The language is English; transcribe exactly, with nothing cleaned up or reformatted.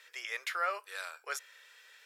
The intro yeah. was